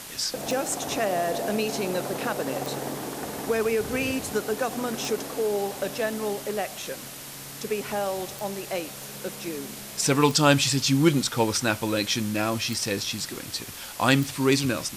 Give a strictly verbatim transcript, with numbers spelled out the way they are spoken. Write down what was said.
Just chaired a meeting of the Cabinet where we agreed that the government should call a general election to be held on the eighth of June. Several times she said she wouldn't call a snap election. Now she says she's going to. I'm Fraser Nelson.